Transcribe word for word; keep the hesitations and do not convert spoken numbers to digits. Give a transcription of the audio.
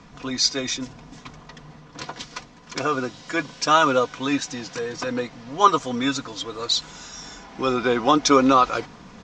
police station. We're having a good time with our police these days. They make wonderful musicals with us, whether they want to or not. I